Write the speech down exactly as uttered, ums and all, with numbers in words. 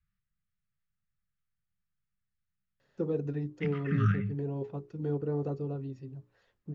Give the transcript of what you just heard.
Dritto per dritto lì perché mi ero fatto, mi ero prenotato la visita.